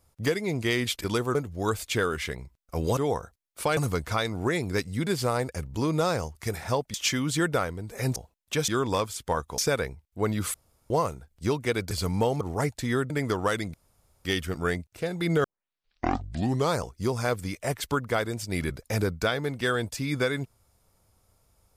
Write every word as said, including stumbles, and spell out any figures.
Getting engaged delivered and worth cherishing. A one-door, one-of-a-kind ring that you design at Blue Nile can help you choose your diamond and just your love sparkle setting. When you f one, you'll get it as a moment right to your ending. The right engagement ring can be nerve. At Blue Nile, you'll have the expert guidance needed and a diamond guarantee that in